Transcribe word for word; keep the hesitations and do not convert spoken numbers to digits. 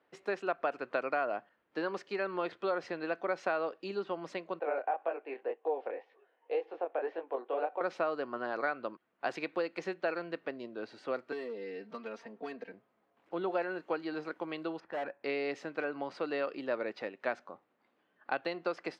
Esta es la parte tardada. Tenemos que ir al modo exploración del acorazado y los vamos a encontrar a partir de cofres. Estos aparecen por todo el acorazado de manera random, así que puede que se tarden dependiendo de su suerte de donde los encuentren. Un lugar en el cual yo les recomiendo buscar es entre el mausoleo y la brecha del casco. Atentos que